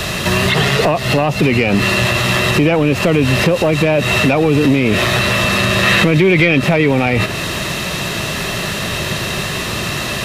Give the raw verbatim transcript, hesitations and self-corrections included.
Oh, lost it again. See that when it started to tilt like that? That wasn't me. I'm going to do it again and tell you when I